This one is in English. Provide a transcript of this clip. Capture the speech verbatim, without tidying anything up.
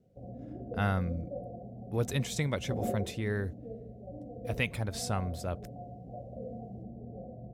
Um, what's interesting about Triple Frontier, I think, kind of sums up